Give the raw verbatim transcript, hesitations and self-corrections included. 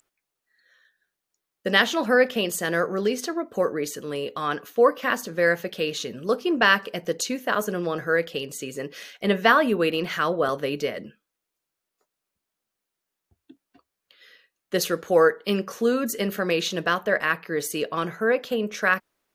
The National Hurricane Center released a report recently on forecast verification, looking back at the two thousand one hurricane season and evaluating how well they did. This report includes information about their accuracy on hurricane track